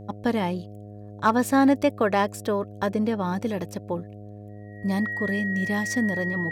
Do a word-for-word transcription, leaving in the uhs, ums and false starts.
അപ്പരായി, അവസാനത്തെ Kodak store അതിന്റെ വാതിലടച്ചപ്പോൾ ഞാൻ കുറെ നിരാശ നിറഞ്ഞ മുഖം